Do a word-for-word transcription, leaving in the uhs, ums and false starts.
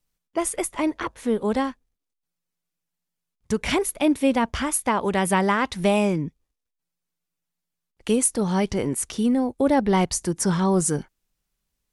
Das ist ein Apfel, oder? Du kannst entweder Pasta oder Salat wählen. Gehst du heute ins Kino oder bleibst du zu Hause?